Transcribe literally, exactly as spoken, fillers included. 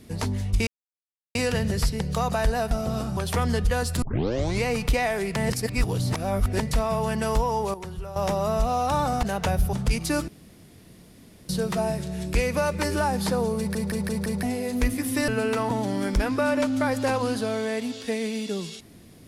Healing the sick, called by love. Was from the dust to yeah, he carried it. It was her been tall when the whole world was lost. Not by four, he took survive. Gave up his life so we could, could, could, could. If you feel alone, remember the price that was already paid. Oh.